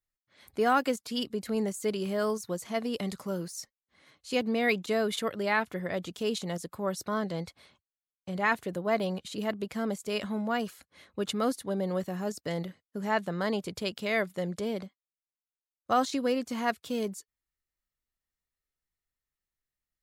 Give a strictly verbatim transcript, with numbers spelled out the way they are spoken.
The August heat between the city hills was heavy and close. She had married Joe shortly after her education as a correspondent, and after the wedding she had become a stay-at-home wife, which most women with a husband who had the money to take care of them did. While she waited to have kids,